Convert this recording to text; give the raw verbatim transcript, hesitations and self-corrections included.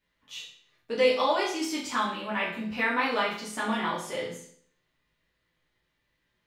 But they always used to tell me when I'd compare my life to someone else's,